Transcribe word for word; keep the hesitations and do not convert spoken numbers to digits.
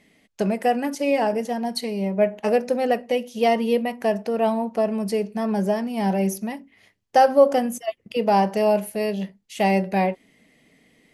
तुम्हें करना चाहिए, आगे जाना चाहिए, बट अगर तुम्हें लगता है कि यार ये मैं कर तो रहा हूँ पर मुझे इतना मजा नहीं आ रहा इसमें, तब वो कंसर्न की बात है और फिर शायद बैठ